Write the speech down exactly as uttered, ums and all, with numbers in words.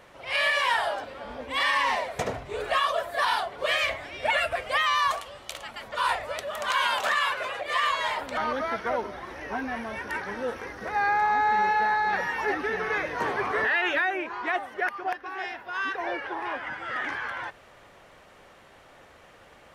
Hey, hey, yes, yes, come on, come on.